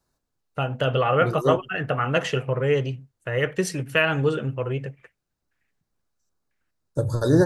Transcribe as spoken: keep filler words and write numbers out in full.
فانت بالعربيه الكهرباء بالظبط. لا، انت ما عندكش الحريه دي، فهي بتسلب فعلا جزء من حريتك. طب خلينا